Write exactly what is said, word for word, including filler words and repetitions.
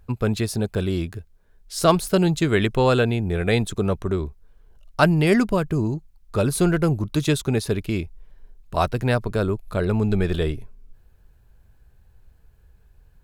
పనిచేసిన కలీగ్ సంస్థ నుంచి వెళ్ళిపోవాలని నిర్ణయించుకున్నప్పుడు, అన్నేళ్ళపాటు కలిసుండటం గుర్తుచేసుకునేసరికి పాత జ్ఞాపకాలు కళ్ళ ముందు మెదిలాయి.